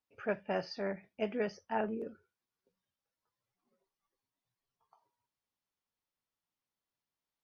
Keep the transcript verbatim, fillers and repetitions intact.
Professor Idris Aliou.